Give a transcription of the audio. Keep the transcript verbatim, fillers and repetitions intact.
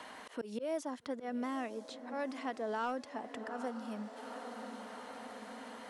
For years after their marriage, Herd had allowed her to govern him.